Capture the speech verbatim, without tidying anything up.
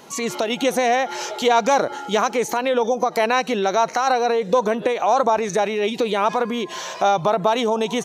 इस तरीके से है कि अगर यहाँ के स्थानीय लोगों का कहना है कि लगातार अगर एक दो घंटे और बारिश जारी रही तो यहाँ पर भी बर्फबारी होने की